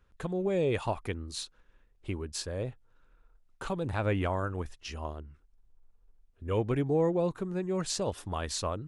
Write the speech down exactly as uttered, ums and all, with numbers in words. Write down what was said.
"Come away, Hawkins," he would say. "Come and have a yarn with John. Nobody more welcome than yourself, my son."